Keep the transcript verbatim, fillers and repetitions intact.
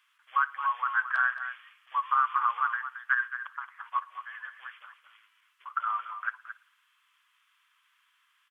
watu hawana kazi, wamama hawana nafasi ambapo wanaweza kwenda waka